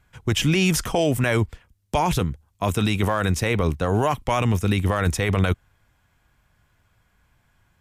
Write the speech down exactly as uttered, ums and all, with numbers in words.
which leaves Cove now bottom of the League of Ireland table. They're rock bottom of the League of Ireland table now.